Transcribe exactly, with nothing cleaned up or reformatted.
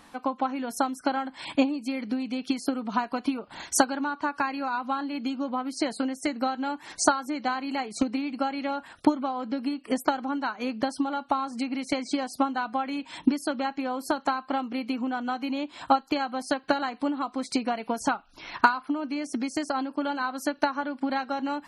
को पहिलो संस्करण यही जेठ दुईदेखि शुरू भएको थियो। सगरमाथा कार्य आह्वानले दिगो भविष्य सुनिश्चित गर्न साझेदारीलाई सुदृढ गरेर पूर्व औद्योगिक स्तरभन्दा एक दशमलव पाँच डिग्री सेल्सियस भन्दा बढ़ी विश्वव्यापी औसत तापक्रम वृद्धि हुन नदिने अत्यावश्यकतालाई पुनः पुष्टि गरेको छ। आफ्नो देश विशेष अनुकूलन आवश्यकताहरू पूरा गर्न